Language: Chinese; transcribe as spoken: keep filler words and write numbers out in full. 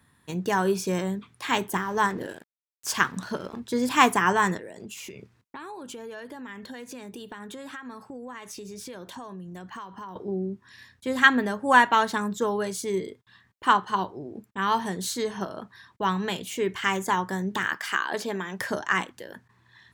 减掉一些太杂乱的场合，就是太杂乱的人群。然后我觉得有一个蛮推荐的地方，就是他们户外其实是有透明的泡泡屋，就是他们的户外包厢座位是泡泡屋，然后很适合网美去拍照跟打卡，而且蛮可爱的。